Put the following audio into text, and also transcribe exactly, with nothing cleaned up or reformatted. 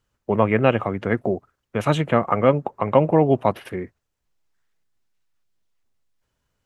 워낙 옛날에 가기도 했고, 근데 사실 그냥 안 간, 안 간 거라고 봐도 돼.